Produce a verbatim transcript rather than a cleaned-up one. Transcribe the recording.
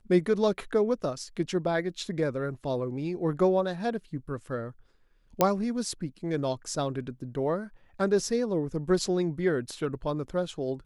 May good luck go with us. Get your baggage together and follow me, or go on ahead if you prefer." While he was speaking, a knock sounded at the door, and a sailor with a bristling beard stood upon the threshold.